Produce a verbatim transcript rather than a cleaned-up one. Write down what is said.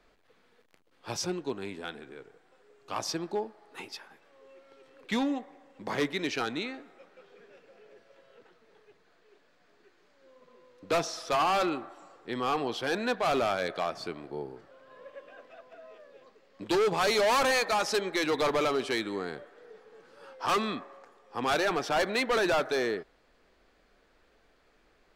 हसन को नहीं जाने दे रहे, कासिम को नहीं जाने दे। क्यों? भाई की निशानी है। दस साल इमाम हुसैन ने पाला है कासिम को। दो भाई और हैं कासिम के जो करबला में शहीद हुए हैं। हम हमारे यहां मसाइब नहीं पढ़े जाते।